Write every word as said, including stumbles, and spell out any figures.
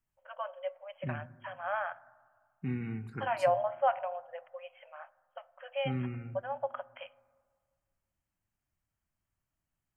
그건 눈에 보이지가 음. 않잖아. 음, 차라리 영어, 수학 이런 건 눈에 보이지만. 그래서 그게 음. 어려운 것 같아.